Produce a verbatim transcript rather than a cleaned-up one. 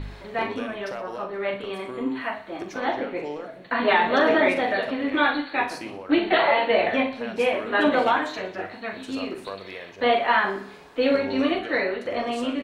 There's actually a metaphor called the red bee and its intestine. So that's a great story. Yeah, I love that stuff because it's not just scrappy. We filmed there. Yes, we did. We filmed a lot of shows because they're huge. But um, they were doing a cruise and they needed